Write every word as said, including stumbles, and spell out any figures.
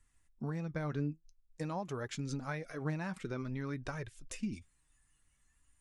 ran about in, in all directions, and I, I ran after them and nearly died of fatigue.